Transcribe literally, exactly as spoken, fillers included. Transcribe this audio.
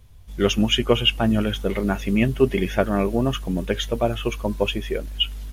Los músicos españoles del Renacimiento utilizaron algunos como texto para sus composiciones.